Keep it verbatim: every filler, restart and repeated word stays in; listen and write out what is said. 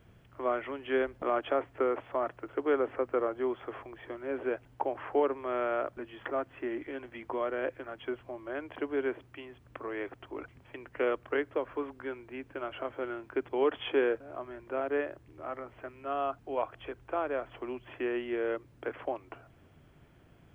va ajunge la această soartă. Trebuie lăsată radioul să funcționeze conform legislației în vigoare în acest moment. Trebuie respins proiectul, fiindcă proiectul a fost gândit în așa fel încât orice amendare ar însemna o acceptare a soluției pe fond.